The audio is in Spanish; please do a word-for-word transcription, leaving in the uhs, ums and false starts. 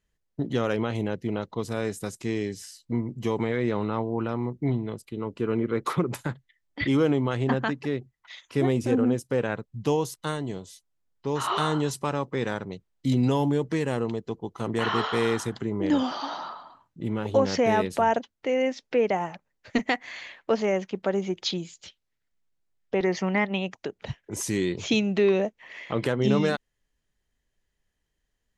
Y ahora imagínate una cosa de estas que es, mm, yo me veía una bola, mm, no es que no quiero ni recordar. Y bueno, imagínate que, que me hicieron Ujú. esperar dos años, dos años para operarme y no me operaron, me tocó cambiar de P S primero. No. O sea, Imagínate eso. aparte de esperar. O sea, es que parece chiste, pero es una anécdota, Sí, sin duda. aunque a mí no me da, Y